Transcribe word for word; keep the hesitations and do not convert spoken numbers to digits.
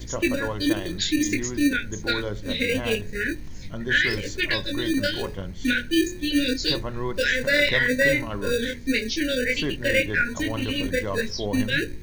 tough at all times. He used the bowlers that he had, and this was of great importance. Kevin Roach, Kevin Kilmar Roach certainly did a wonderful job for him.